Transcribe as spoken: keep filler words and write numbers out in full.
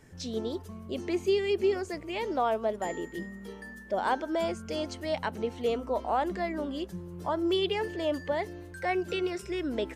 चीनी, ये पिसी हुई भी हो सकती है, नॉर्मल वाली भी। तो अब मैं स्टेज पे अपनी फ्लेम को ऑन कर लूंगी और मीडियम फ्लेम पर कंटिन्यूसली मिक्स